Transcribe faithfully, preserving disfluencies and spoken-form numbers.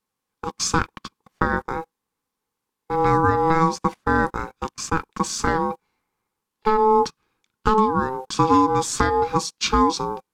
except Father. No one knows the Father except the Son, and anyone to whom the Son has chosen